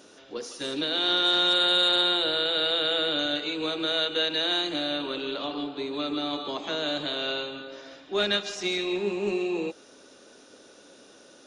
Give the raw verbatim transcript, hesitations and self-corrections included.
والسماء وما بناها والأرض وما طحاها ونفس